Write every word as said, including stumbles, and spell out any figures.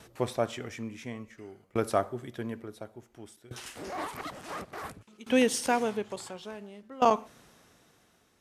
w postaci osiemdziesięciu plecaków i to nie plecaków pustych. I tu jest całe wyposażenie, blok.